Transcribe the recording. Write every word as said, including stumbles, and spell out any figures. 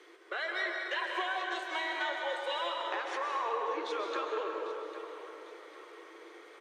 Baby, that's right, this man knows what's up. After all, these are a couple of